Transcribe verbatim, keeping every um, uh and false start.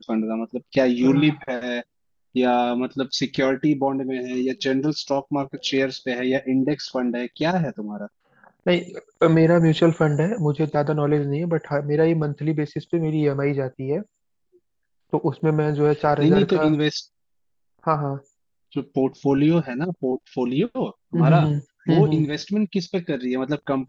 Fund का मतलब क्या यूलिप है, या मतलब सिक्योरिटी बॉन्ड में है, या जनरल स्टॉक मार्केट शेयर्स पे है, या इंडेक्स फंड है, क्या है तुम्हारा? नहीं, मेरा म्यूचुअल फंड है, मुझे ज्यादा नॉलेज नहीं है, बट हाँ मेरा ये मंथली बेसिस पे मेरी ईएमआई जाती है। तो उसमें मैं जो है चार नहीं हजार नहीं, तो का। इन्वेस्ट हाँ हाँ। जो पोर्टफोलियो है ना, पोर्टफोलियो हम्म तुम्हारा, हम्म वो हम्म हम्म। इन्वेस्टमेंट किस पे कर रही है? मतलब